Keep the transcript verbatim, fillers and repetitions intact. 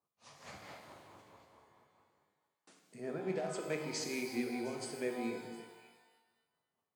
Yeah, maybe that's what Mickey sees. He, he wants to maybe